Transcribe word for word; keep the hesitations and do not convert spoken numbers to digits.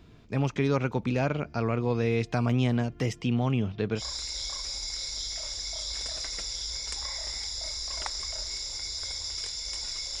hemos querido recopilar a lo largo de esta mañana testimonios de personas.